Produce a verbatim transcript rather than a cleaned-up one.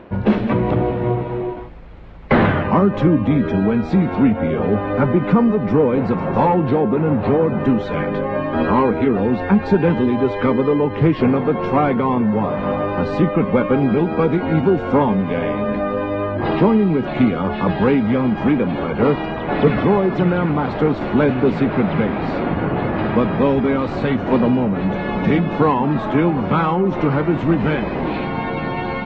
R two D two and C three P O have become the droids of Thal Jobin and Jord Dusat. Our heroes accidentally discover the location of the Trigon one, a secret weapon built by the evil Thrawn gang. Joining with Kia, a brave young freedom fighter, the droids and their masters fled the secret base. But though they are safe for the moment, Tig Thrawn still vows to have his revenge.